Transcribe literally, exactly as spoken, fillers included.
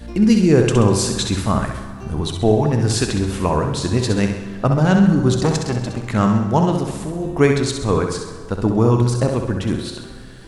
In the year twelve sixty-five, there was born in the city of Florence in Italy a man who was destined to become one of the four greatest poets that the world has ever produced.